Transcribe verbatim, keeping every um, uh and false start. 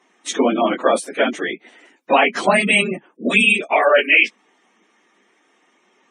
What's going on across the country by claiming we are a nation.